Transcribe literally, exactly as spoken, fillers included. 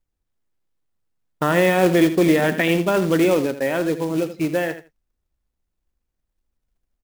हाँ यार बिल्कुल यार, टाइम पास बढ़िया हो जाता है यार, देखो मतलब सीधा है।